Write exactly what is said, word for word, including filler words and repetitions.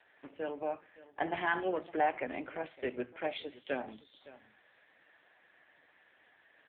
silver, and the handle was black and encrusted with precious stones.